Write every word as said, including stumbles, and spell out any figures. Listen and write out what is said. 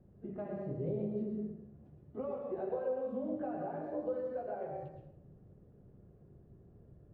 Explicar incidentes. Prof, agora eu uso um cadarço ou dois cadarços?